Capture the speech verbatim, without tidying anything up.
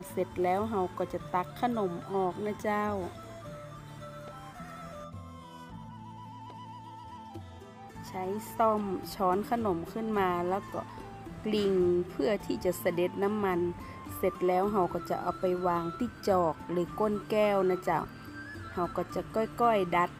เสร็จแล้วเราก็จะตักขนมออกนะเจ้าใช้ซ่อมช้อนขนมขึ้นมาแล้วก็กลิ้งเพื่อที่จะเสด็จน้ำมันเสร็จแล้วเราก็จะเอาไปวางที่จอกหรือก้นแก้วนะเจ้าเราก็จะก้อยๆดัด